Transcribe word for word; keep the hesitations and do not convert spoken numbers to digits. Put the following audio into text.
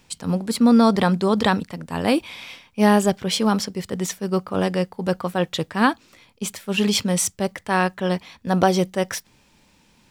To mógł być monodram, duodram i tak dalej. Ja zaprosiłam sobie wtedy swojego kolegę Kubę Kowalczyka i stworzyliśmy spektakl na bazie tekstu